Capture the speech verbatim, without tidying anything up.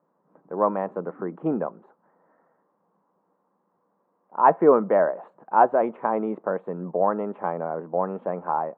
The Romance of the Three Kingdoms. I feel embarrassed. As a Chinese person born in China, I was born in Shanghai,